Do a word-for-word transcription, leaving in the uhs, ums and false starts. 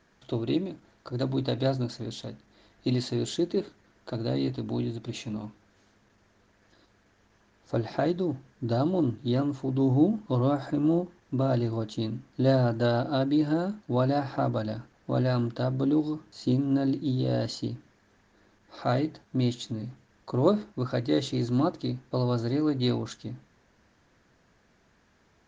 в то время, когда будет обязан их совершать, или совершит их, когда это будет запрещено. Фаль-хайду дамун янфудуху рахиму балигатин ля даа биха валя хабаля валям таблюг синналь ияси. Хайд – месячный. Кровь, выходящая из матки половозрелой девушки.